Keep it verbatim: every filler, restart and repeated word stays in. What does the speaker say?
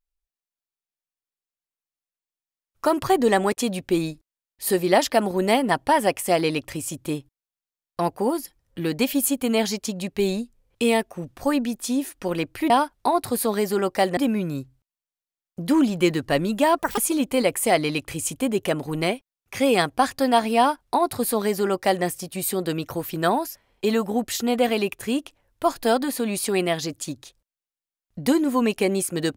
Comme près de la moitié du pays, ce village camerounais n'a pas accès à l'électricité. En cause, le déficit énergétique du pays et un coût prohibitif pour les plus bas entre son réseau local démuni. D'où l'idée de PAMIGA pour faciliter l'accès à l'électricité des Camerounais, créer un partenariat entre son réseau local d'institutions de microfinance et le groupe Schneider Electric, porteur de solutions énergétiques. Deux nouveaux mécanismes de